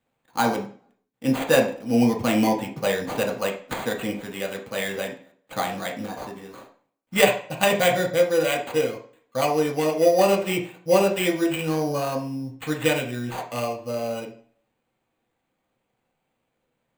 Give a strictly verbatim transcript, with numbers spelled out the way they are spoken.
I would, instead, when we were playing multiplayer, instead of like searching for the other players, I'd try and write messages. Yeah, I, I remember that too. Probably one, one of the one of the original um, progenitors of uh,